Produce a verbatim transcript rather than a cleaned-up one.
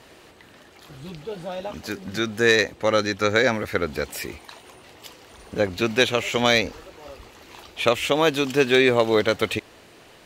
যুদ্ধে পরাজিত হয়ে আমরা ফেরত যাচ্ছি। যাক, যুদ্ধে সবসময় সবসময় যুদ্ধে জয়ী হব এটা তো ঠিক।